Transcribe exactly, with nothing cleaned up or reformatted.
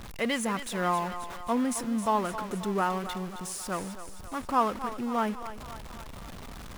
It is, after all, only symbolic of the duality of the soul, or call it what you like.